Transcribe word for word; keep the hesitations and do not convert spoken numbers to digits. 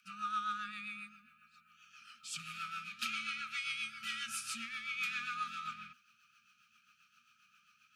So I'm giving this to you.